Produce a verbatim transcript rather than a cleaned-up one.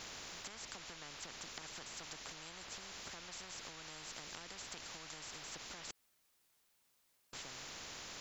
This complemented the efforts of the community, premises owners and other stakeholders in suppressing